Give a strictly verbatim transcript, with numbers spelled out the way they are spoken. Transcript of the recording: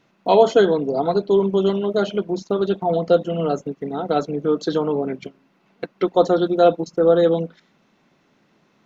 অবশ্যই বন্ধু, আমাদের তরুণ প্রজন্মকে আসলে বুঝতে হবে যে ক্ষমতার জন্য রাজনীতি না, রাজনীতি হচ্ছে জনগণের জন্য। একটু কথা যদি তারা বুঝতে পারে এবং